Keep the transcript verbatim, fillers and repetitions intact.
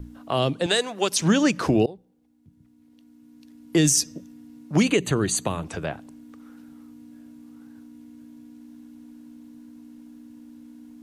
Um, and then what's really cool is we get to respond to that.